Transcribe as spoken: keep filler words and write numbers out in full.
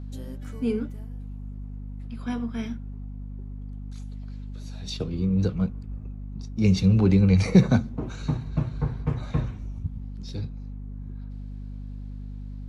你呢？你快不快呀？不是小姨，你怎么阴晴不定的？这。